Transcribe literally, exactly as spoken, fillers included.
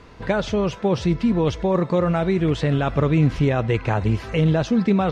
Casos positivos por coronavirus en la provincia de Cádiz. En las últimas